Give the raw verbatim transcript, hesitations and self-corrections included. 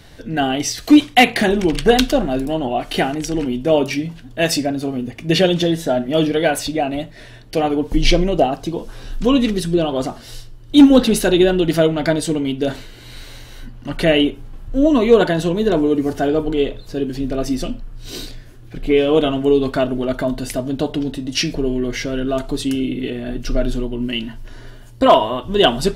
Nice, qui è Canelupo, bentornati in una nuova Cane Solo Mid. Oggi, eh sì, Cane Solo Mid, The Challenge Army. Oggi ragazzi, Cane, tornato col pigiamino tattico. Volevo dirvi subito una cosa. In molti mi state chiedendo di fare una Cane Solo Mid. Ok, uno, io la Cane Solo Mid la volevo riportare dopo che sarebbe finita la season, perché ora non volevo toccarlo, quell'account sta a ventotto punti di cinque, lo volevo lasciare là così e giocare solo col main. Però vediamo, se